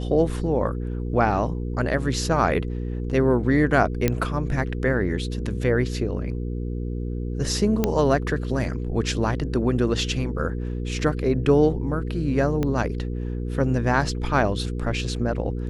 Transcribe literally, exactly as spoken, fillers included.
whole floor, while, on every side, they were reared up in compact barriers to the very ceiling. The single electric lamp which lighted the windowless chamber struck a dull, murky yellow light from the vast piles of precious metal